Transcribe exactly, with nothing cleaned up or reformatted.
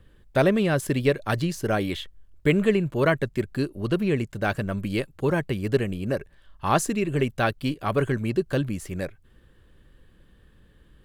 தலைமை ஆசிரியர் அஜீஸ் ராயேஷ், பெண்களின் போராட்டத்திற்கு உதவியளித்ததாக நம்பிய போராட்ட எதிரணியினர் ஆசிரியர்களைத் தாக்கி அவர்கள் மீது கல்வீசினர்.